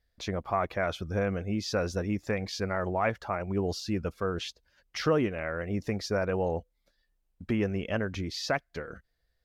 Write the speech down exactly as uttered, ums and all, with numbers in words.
watching a podcast with him, and he says that he thinks in our lifetime we will see the first trillionaire, and he thinks that it will be in the energy sector.